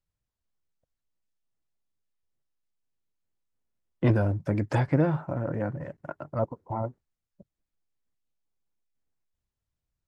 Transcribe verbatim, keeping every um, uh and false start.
ايه ده انت جبتها كده؟ آه، يعني انا كنت عارف.